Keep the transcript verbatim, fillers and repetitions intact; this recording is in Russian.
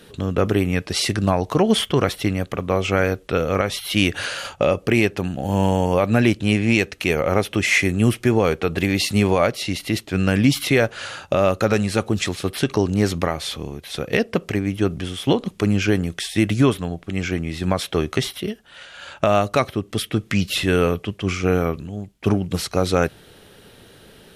Удобрение – это сигнал к росту, растение продолжает расти, при этом однолетние ветки растущие не успевают одревесневать, естественно, листья, когда не закончился цикл, не сбрасываются. Это приведет, безусловно, к понижению, к серьезному понижению зимостойкости. Как тут поступить, тут уже ну, трудно сказать.